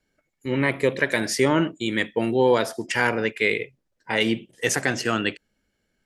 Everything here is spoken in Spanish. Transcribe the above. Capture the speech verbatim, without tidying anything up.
una que otra canción y me pongo a escuchar de que ahí esa canción de